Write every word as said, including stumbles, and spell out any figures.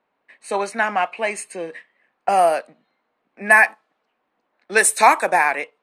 So it's not my place to uh, not, let's talk about it.